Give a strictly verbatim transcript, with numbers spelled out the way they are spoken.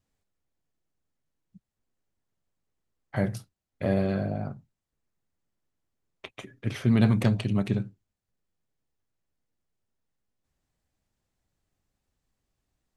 حلو. آه الفيلم ده من كام كلمة كده؟